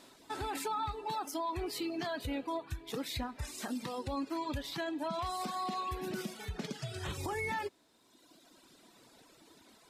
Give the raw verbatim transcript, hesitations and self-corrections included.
和双过纵情的结果，就像残破光秃的山头。